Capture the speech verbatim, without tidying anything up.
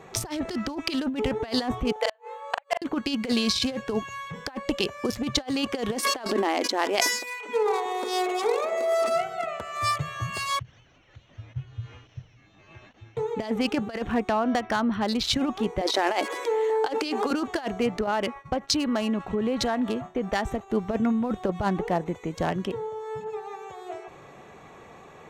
ਸਾਹਿਬ ਤੋਂ ਦੋ ਕਿਲੋਮੀਟਰ ਪਹਿਲਾਂ ਸਥਿਤ ਅਟਲਕੁਟੀ ਗਲੇਸ਼ੀਅਰ ਤੋਂ ਕੱਟ ਕੇ ਉਸ ਵਿਚਾਲੇ ਇੱਕ ਰਸਤਾ ਬਣਾਇਆ ਜਾ ਰਿਹਾ ਹੈ। ਦੱਸਦੇ ਕਿ ਬਰਫ਼ ਹਟਾਉਣ ਦਾ ਕੰਮ ਹਾਲੇ ਸ਼ੁਰੂ ਕੀਤਾ ਜਾਣਾ ਹੈ ਅਤੇ ਗੁਰੂ ਘਰ ਦੇ ਦੁਆਰ ਪੱਚੀ ਮਈ ਨੂੰ ਖੋਲੇ ਜਾਣਗੇ ਤੇ ਦਸ ਅਕਤੂਬਰ ਨੂੰ ਮੁੜ ਤੋਂ ਬੰਦ ਕਰ ਦਿੱਤੇ ਜਾਣਗੇ।